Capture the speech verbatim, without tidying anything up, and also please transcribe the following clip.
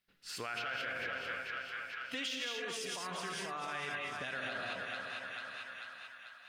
Slash. This show is sponsored by BetterHelp.